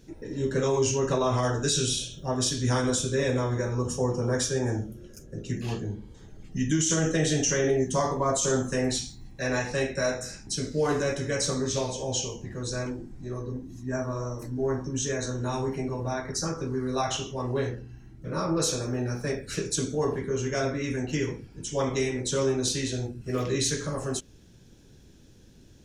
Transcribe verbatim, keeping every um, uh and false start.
you can always work a lot harder. This is obviously behind us today, and now we got to look forward to the next thing and, and keep working. You do certain things in training, you talk about certain things, and I think that it's important then to get some results also, because then, you know, the, you have a more enthusiasm. Now we can go back. It's not that we relax with one win. But now, listen, I mean, I think it's important because we got to be even keel. It's one game, it's early in the season, you know, the Eastern Conference.